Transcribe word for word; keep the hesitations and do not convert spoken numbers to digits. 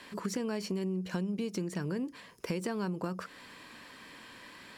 고생하시는 변비 증상은 대장암과